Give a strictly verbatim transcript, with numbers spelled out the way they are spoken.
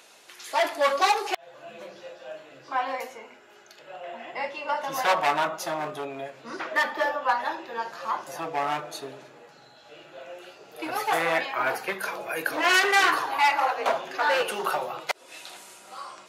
ভাই প্রথম ভালো হয়েছে এটা কি কথা বল সব বানাচ্ছে আমার জন্য না তুই তো বানা তোরা খা সব বানাচ্ছে আজকে আজকে খাওয়াই খাওয়া না না হ্যাঁ খাবে খাবে চু খাওয়া